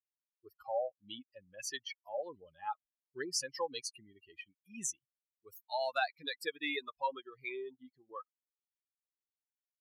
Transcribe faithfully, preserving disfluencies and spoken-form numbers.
With call, meet, and message all in one app, RingCentral makes communication easy. With all that connectivity in the palm of your hand, you can work